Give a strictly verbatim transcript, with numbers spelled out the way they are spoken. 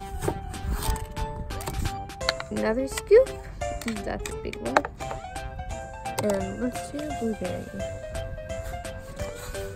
Another scoop. That's a big one. And let's do blueberry.